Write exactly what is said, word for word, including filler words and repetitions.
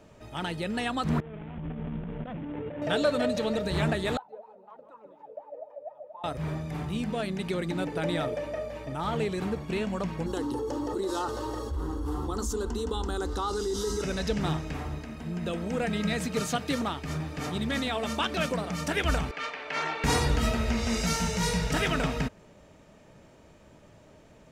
ஆனா என்ன ஏமாத்த நல்லது நினைச்சு வந்துருந்த ஏன்டா எல்லாம் தீபா இன்னைக்கு வரைக்கும் தான் தனியாள். நாளையில இருந்து பிரேமோட பொண்டாட்டி. புரியுதா? மனசுல தீபா மேல காதல் இல்லைங்கிறது நிஜம்னா, இந்த ஊரை நீ நேசிக்கிற சத்தியம்னா, இனிமே நீ அவளை பார்க்கவே கூடாது. சரி பண்றா சரி பண்றா